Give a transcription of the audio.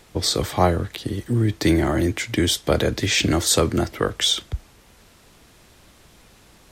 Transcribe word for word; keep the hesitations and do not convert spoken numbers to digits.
Levels of hierarchy routing are introduced by the addition of subnetworks.